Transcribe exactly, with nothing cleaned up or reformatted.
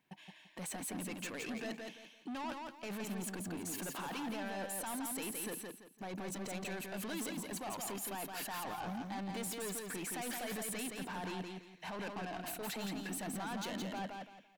they're facing a victory, but not everything is good news for the party. There are some seats that Labor is in danger of, of losing as well, seats like Fowler, and this was a pretty safe Labor seat. The party held it on a fourteen percent margin, but